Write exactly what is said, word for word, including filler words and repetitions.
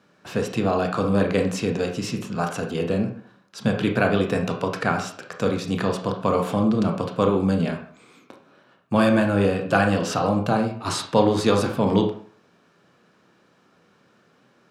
Festivale Konvergencie dvetisícdvadsaťjeden sme pripravili tento podcast, ktorý vznikol s podporou Fondu na podporu umenia. Moje meno je Daniel Salontaj a spolu s Jozefom Lub